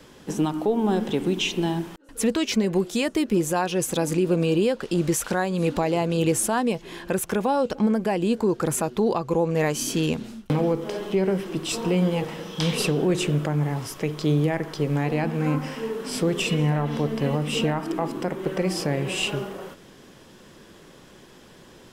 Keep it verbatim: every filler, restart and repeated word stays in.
Знакомое, привычное. Цветочные букеты, пейзажи с разливами рек и бескрайними полями и лесами раскрывают многоликую красоту огромной России. Ну вот первое впечатление, мне все очень понравилось. Такие яркие, нарядные, сочные работы. Вообще автор потрясающий.